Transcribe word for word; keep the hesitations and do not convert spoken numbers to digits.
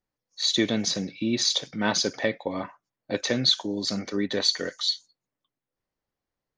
Students in East Massapequa attend schools in three districts.